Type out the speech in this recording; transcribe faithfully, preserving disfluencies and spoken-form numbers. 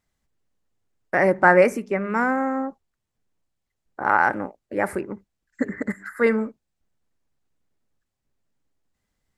Eh, Pavés y quién más. Ah, no, ya fuimos. Fuimos.